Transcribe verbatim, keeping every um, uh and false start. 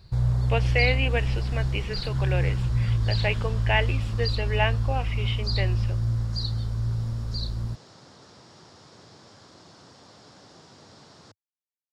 Posee diversos matices o colores. Las hay con cáliz desde blanco a fucsia intenso.